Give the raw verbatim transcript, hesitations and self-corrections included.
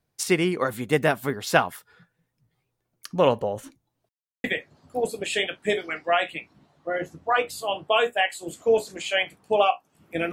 city or if you did that for yourself. A little of both. Pivot, cause the machine to pivot when braking, whereas the brakes on both axles cause the machine to pull up in a